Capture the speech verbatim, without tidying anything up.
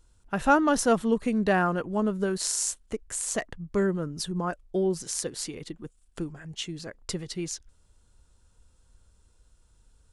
I found myself looking down at one of those thick-set Burmans whom I always associated with Fu Manchu's activities.